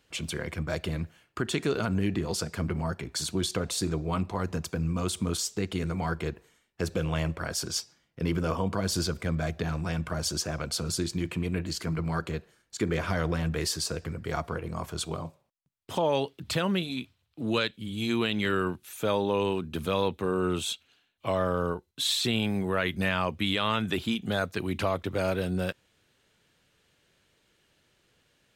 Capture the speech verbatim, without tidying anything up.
are going to come back in, particularly on new deals that come to market, because we start to see the one part that's been most, most sticky in the market has been land prices. And even though home prices have come back down, land prices haven't. So as these new communities come to market, it's going to be a higher land basis that they're going to be operating off as well. Paul, tell me what you and your fellow developers are seeing right now beyond the heat map that we talked about and the